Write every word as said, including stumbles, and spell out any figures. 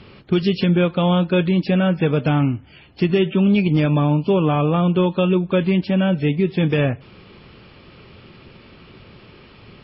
土鸡前表高安个定前那这不当，只在中一个年忙做拉浪多个路个定前那这个准备。